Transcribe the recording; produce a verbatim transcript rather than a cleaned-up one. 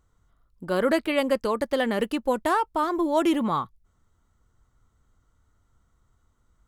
கருடகிழங்க தோட்டத்துல நறுக்கி போட்டா பாம்பு ஓடிருமா?